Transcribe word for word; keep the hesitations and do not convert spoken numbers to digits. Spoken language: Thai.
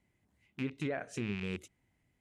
วิทยศินี